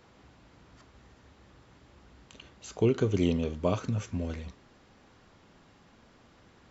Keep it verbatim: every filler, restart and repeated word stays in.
сколько время в бахнов море